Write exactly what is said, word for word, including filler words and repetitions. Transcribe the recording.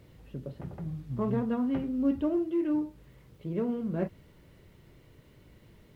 Je sais pas ça. Mmh. En regardant les moutons du loup, filons ma